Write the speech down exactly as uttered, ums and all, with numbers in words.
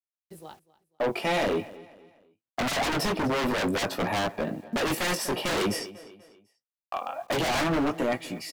Okay. I'm going to take your word like that's what happened. But if that's the case, uh, again, I don't know what they actually